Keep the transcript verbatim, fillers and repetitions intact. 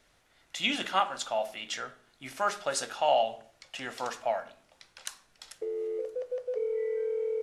To use a conference call feature, you first place a call to your first party.